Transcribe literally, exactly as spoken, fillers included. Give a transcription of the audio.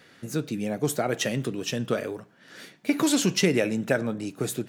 ti viene a costare cento duecento euro. Che cosa succede all'interno di questo